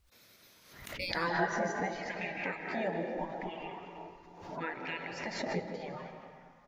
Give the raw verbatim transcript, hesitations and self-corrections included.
Ah, sì, sì, decisamente anch'io concordo. Guarda, lo stesso obiettivo.